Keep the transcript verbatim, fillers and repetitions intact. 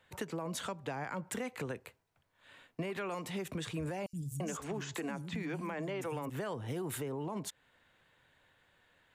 het landschap daar aantrekkelijk. Nederland heeft misschien weinig woeste natuur, maar Nederland wel heel veel land.